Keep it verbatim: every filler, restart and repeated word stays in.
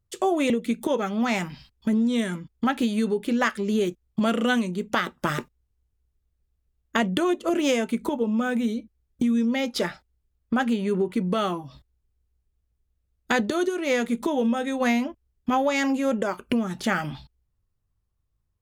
owilo kikopo angwen manyen ma kiyubo ki lak lyec ma rangigi patpat. Adoc oryeyo kikopo magi i wi meja ma kiyubo ki bao. Adoc oryeyo kikopo magi weng ma wenggi odok tung acam.